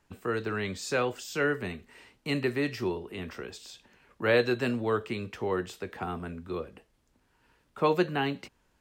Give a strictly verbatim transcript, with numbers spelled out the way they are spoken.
furthering self-serving individual interests rather than working towards the common good. COVID nineteen